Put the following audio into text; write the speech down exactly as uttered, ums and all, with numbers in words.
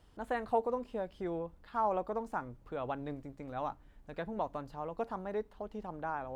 นักแสดงเขาก็ต้องเคลียร์คิวเข้าแล้วก็ต้องสั่งเผื่อวันหนึ่งจริงๆแล้วอ่ะแต่แกเพิ่งบอกตอนเช้าเราก็ทำไม่ได้เท่าที่ทำได้แล้ว